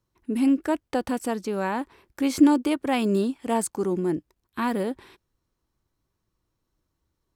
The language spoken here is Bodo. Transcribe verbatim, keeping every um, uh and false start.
भेंकट तथाचार्यआ कृष्ण देव रायनि राजगुरुमोन आरो